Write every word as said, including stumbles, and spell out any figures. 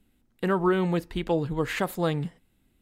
in a room with people who are shuffling